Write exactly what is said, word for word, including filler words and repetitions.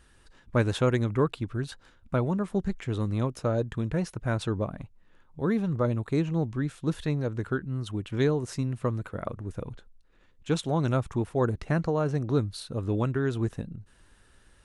by the shouting of doorkeepers, by wonderful pictures on the outside to entice the passer-by, or even by an occasional brief lifting of the curtains which veil the scene from the crowd without, just long enough to afford a tantalizing glimpse of the wonders within.